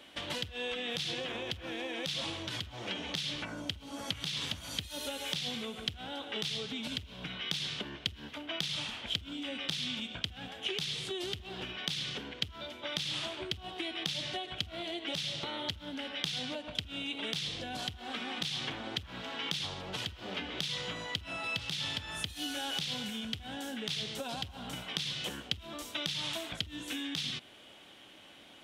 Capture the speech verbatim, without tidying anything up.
タバコの香り、冷え切ったキス、負けただけであなたは消えた。素直になれば